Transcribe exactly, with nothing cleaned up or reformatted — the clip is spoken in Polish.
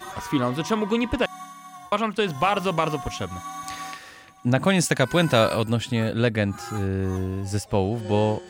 z chwilą, to czemu go nie pytać? Uważam, że to jest bardzo, bardzo potrzebne. Na koniec taka puenta odnośnie legend yy, zespołów, bo